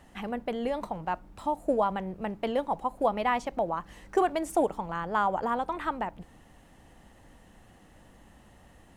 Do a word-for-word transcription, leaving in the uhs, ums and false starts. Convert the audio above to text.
ให้มันเป็นเรื่องของแบบพ่อครัวมันมันเป็นเรื่องของพ่อครัวไม่ได้ใช่ปะวะคือมันเป็นสูตรของร้านเราอะร้านเราต้องทำแบบ